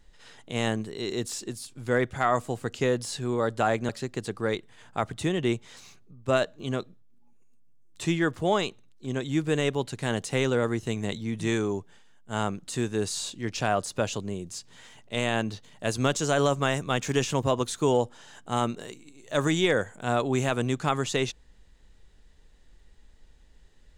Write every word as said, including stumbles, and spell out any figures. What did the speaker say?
And it's it's very powerful for kids who are diagnosed. It's a great opportunity. But, you know, to your point, you know, you've been able to kind of tailor everything that you do um, to this, your child's special needs. And as much as I love my, my traditional public school, um, every year uh, we have a new conversation